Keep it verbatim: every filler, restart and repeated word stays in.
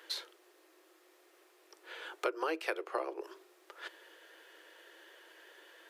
But Mike had a problem.